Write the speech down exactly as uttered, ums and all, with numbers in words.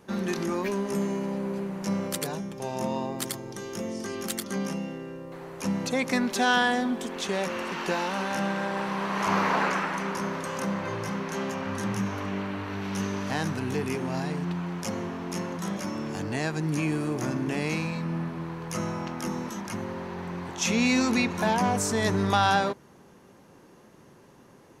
Taking time to check the dial, and the lily white, I never knew her name, but she'll be passing my way.